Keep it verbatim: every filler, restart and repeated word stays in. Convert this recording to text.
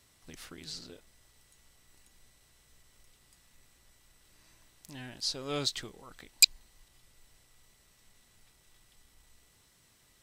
It freezes it. Alright, so those two are working.